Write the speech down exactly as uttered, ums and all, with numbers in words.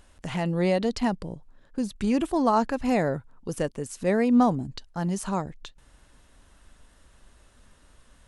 the Henrietta Temple, whose beautiful lock of hair was at this very moment on his heart.